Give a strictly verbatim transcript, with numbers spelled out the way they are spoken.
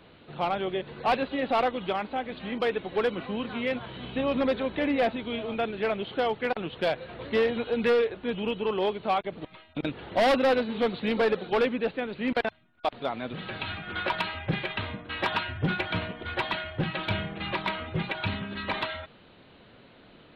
खाना जोगे अज असीं सारा कुछ जान सा कि सलीम भाई के पकौड़े मशहूर की हैं उन्होंने कि ऐसी कोई उनका जो नुस्खा है वो कि नुस्खा है कि इतने दूरों दूरों लोग इतना आके और जरा सलीम भाई के पकौड़े भी दसते हैं सलीम भाई बात कराने